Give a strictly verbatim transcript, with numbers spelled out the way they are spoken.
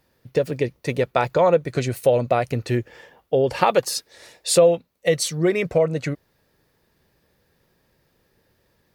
difficult get, to get back on it because you've fallen back into old habits. So it's really important that you